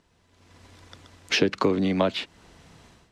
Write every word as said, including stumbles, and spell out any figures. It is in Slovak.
všetko vnímať